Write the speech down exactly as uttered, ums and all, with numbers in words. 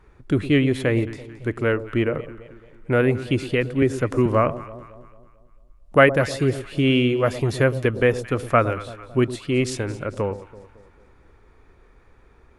To hear you say it, declared Peter, nodding his head with approval, quite as if he was himself the best of fathers, which he isn't at all.